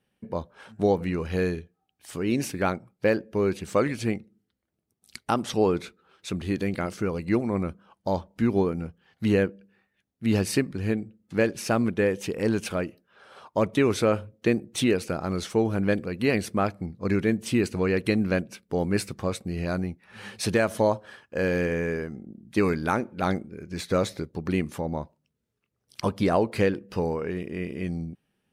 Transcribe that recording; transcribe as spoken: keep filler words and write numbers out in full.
hvor vi jo havde for eneste gang valgt både til Folketing, Amtsrådet, som det hed dengang før regionerne, og byrådene. Vi har, vi har simpelthen valgt samme dag til alle tre. Og det var så den tirsdag, Anders Fogh han vandt regeringsmagten, og det var den tirsdag, hvor jeg genvandt borgmesterposten i Herning. Så derfor, øh, det var langt, langt det største problem for mig, at give afkald på en